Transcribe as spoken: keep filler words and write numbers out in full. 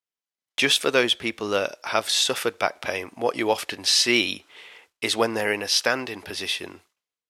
just for those people that have suffered back pain, what you often see is when they're in a standing position,